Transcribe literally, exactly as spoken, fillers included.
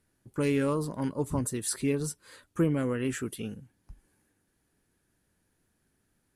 players on offensive skills, primarily shooting.